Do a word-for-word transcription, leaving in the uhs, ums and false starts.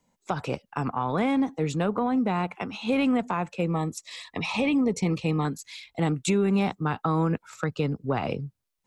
fuck it. I'm all in. There's no going back. I'm hitting the five K months. I'm hitting the ten K months, and I'm doing it my own freaking way.